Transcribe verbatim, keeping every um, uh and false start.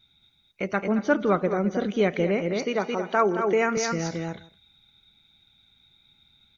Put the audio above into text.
Eta kontzertuak eta antzerkiak ere ez dira falta urtean zehar.